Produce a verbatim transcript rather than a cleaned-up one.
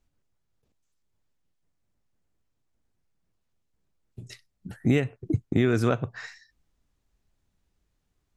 Yeah, you as well.